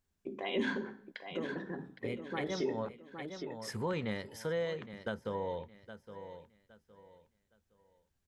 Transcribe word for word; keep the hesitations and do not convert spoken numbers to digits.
みたいな動画があっえ、て、え、毎週、でも、毎週。すごいね。それだと、